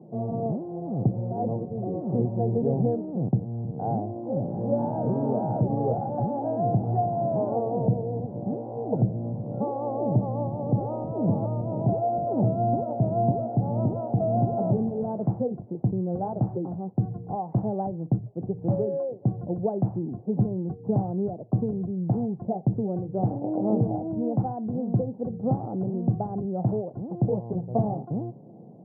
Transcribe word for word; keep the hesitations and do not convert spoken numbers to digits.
Seen a lot of states. Uh-huh. Oh, hell, I even with just a race. A white dude, his name was John. He had a Queen Bee Rules tattoo on his arm. Mm-hmm. He asked me if I'd be his day for the prom, and he'd buy me a horse, a horse and a farm.